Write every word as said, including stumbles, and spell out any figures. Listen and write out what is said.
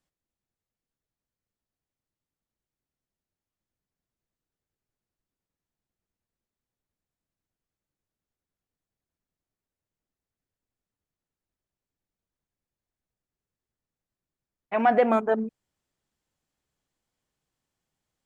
É uma demanda